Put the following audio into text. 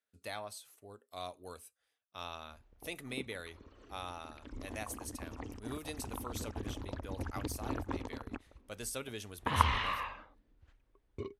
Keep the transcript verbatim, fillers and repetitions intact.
Dallas, Fort uh, Worth. Uh, think Mayberry, uh, and that's this town. We moved into the first subdivision being built outside of Mayberry, but this subdivision was basically nothing.